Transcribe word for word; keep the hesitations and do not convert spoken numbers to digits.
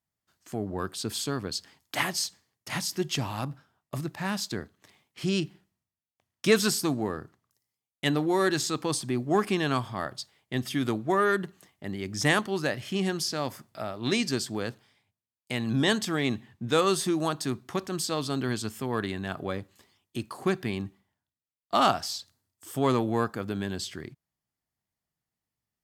for works of service. That's, that's the job of the pastor. He gives us the word, and the word is supposed to be working in our hearts. And through the word and the examples that he himself uh, leads us with, and mentoring those who want to put themselves under his authority in that way, equipping us for the work of the ministry.